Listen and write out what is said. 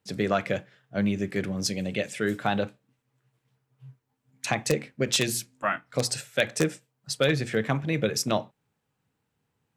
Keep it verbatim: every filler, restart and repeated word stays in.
to be like a only the good ones are going to get through kind of tactic, which is right. cost effective, I suppose, if you're a company, but it's not